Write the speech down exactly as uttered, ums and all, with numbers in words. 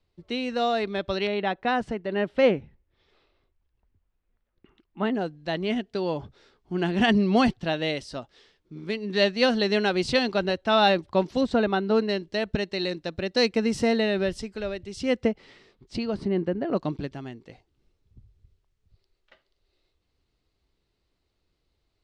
sentido y me podría ir a casa y tener fe. Bueno, Daniel tuvo una gran muestra de eso. Dios le dio una visión y cuando estaba confuso le mandó un intérprete y le interpretó. ¿Y qué dice él en el versículo veintisiete? Sigo sin entenderlo completamente.